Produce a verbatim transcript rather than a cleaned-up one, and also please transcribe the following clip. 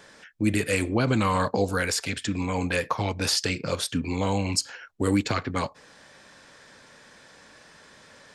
we did a webinar over at Escape Student Loan Debt called The State of Student Loans, where we talked about